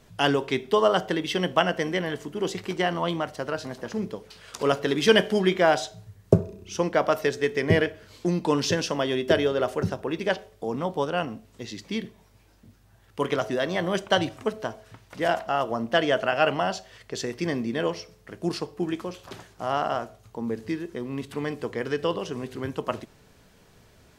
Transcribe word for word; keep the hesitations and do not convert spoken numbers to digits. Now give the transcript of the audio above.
a lo que todas las televisiones van a atender en el futuro, si es que ya no hay marcha atrás en este asunto. O las televisiones públicas son capaces de tener un consenso mayoritario de las fuerzas políticas o no podrán existir. Porque la ciudadanía no está dispuesta ya a aguantar y a tragar más que se destinen dineros, recursos públicos, a convertir en un instrumento que es de todos en un instrumento particular.